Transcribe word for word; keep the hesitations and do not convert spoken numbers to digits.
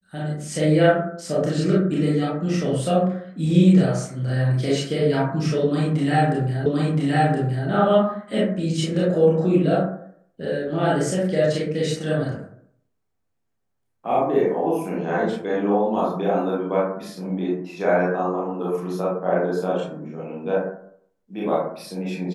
Hani seyyar satıcılık bile yapmış olsam iyiydi aslında. Yani keşke yapmış olmayı dilerdim yani. Olmayı dilerdim yani ama hep bir içimde korkuyla e, maalesef gerçekleştiremedim. Abi olsun ya, hiç belli olmaz. Bir anda bir bakmışsın bir ticaret anlamında fırsat perdesi açılmış önünde. Bir bakmışsın işin